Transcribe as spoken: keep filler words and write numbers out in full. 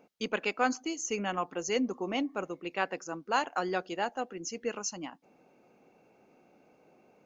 I perquè consti, signen el present document per duplicat exemplar al lloc i data al principi ressenyat.